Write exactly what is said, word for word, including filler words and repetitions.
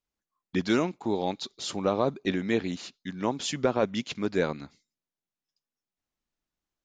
Les deux langues courantes sont l'arabe et le mehri, une langue sub-arabique moderne.